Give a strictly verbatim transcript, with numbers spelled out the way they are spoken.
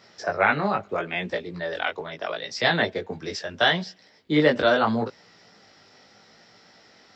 Serrano, actualment l'himne de la Comunitat Valenciana, que compleix cent anys, i l'entrada de la Mur